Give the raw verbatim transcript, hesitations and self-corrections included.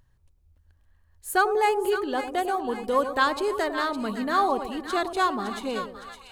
સમલૈંગિક લગ્નનો મુદ્દો તાજેતરના મહિનાઓથી ચર્ચામાં છે.